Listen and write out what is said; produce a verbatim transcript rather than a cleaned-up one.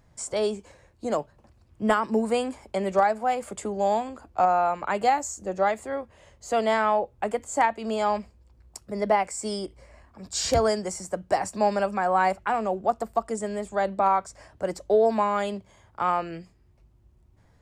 stay, you know, not moving in the driveway for too long, um, I guess, the drive-through. So now I get this Happy Meal. I'm in the back seat. I'm chilling. This is the best moment of my life. I don't know what the fuck is in this red box, but it's all mine. Um,